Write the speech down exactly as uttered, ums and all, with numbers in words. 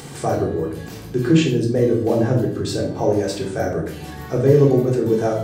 Fiberboard. The cushion is made of one hundred percent polyester fabric, available with or without